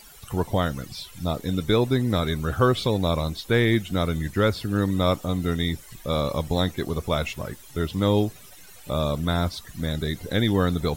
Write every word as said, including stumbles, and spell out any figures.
requirements. Not in the building, not in rehearsal, not on stage, not in your dressing room, not underneath uh, a blanket with a flashlight. There's no uh, mask mandate anywhere in the bill.